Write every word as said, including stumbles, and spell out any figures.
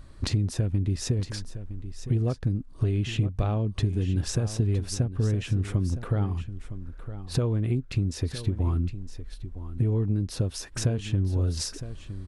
eighteen seventy-six, reluctantly she bowed to the necessity of separation from the crown. So in eighteen sixty-one, the ordinance of succession was